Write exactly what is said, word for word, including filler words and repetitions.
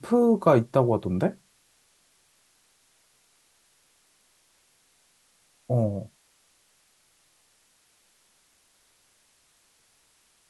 프가 있다고 하던데? 어,